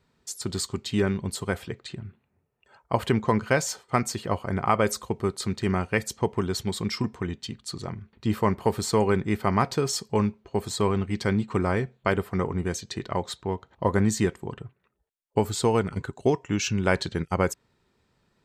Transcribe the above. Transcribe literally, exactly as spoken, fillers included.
zu diskutieren und zu reflektieren. Auf dem Kongress fand sich auch eine Arbeitsgruppe zum Thema Rechtspopulismus und Schulpolitik zusammen, die von Professorin Eva Mattes und Professorin Rita Nicolai, beide von der Universität Augsburg, organisiert wurde. Professorin Anke Groth-Lüschen leitet den Arbeits